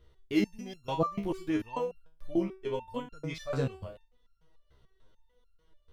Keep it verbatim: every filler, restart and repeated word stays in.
এই দিনে গবাদি পশুদের রং, ফুল এবং ঘণ্টা দিয়ে সাজানো হয়।